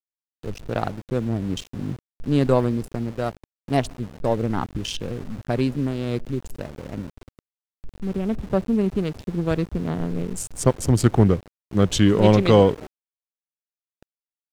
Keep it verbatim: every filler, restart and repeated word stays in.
to što radi, to je moje mišljenje. Nije dovoljno samo da nešto dobro napiše. Harizma je ključ svega. Marijana, pretpostavljam da ni ti nećeš odgovoriti na mail. Samo sekunda. Znači, ono kao...